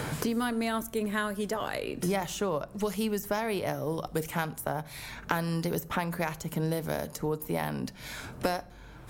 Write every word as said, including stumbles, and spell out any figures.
Do you mind me asking how he died? Yeah, sure. Well, he was very ill with cancer, and it was pancreatic and liver towards the end. But